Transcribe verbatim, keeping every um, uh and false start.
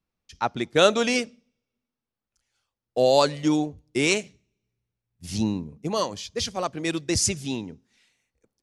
aplicando-lhe óleo e vinho. Irmãos, deixa eu falar primeiro desse vinho.